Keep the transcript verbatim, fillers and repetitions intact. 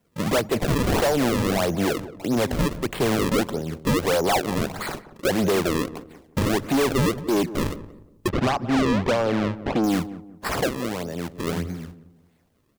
like they couldn't sell me the idea. You know, to pick the king of Brooklyn is a lot every day of the week. It feels as if it, it's not being done to sell me on anything.